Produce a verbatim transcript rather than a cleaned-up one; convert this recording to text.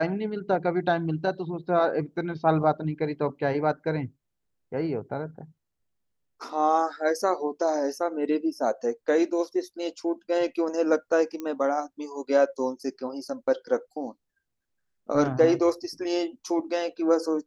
Time नहीं मिलता, कभी टाइम मिलता है तो सोचते इतने साल बात नहीं करी तो अब क्या ही बात करें, यही होता रहता है। हाँ, ऐसा होता है। ऐसा मेरे भी साथ है। कई दोस्त इसलिए छूट गए कि उन्हें लगता है कि मैं बड़ा आदमी हो गया तो उनसे क्यों ही संपर्क रखूं। और हाँ कई हाँ। दोस्त इसलिए छूट गए कि वह सोच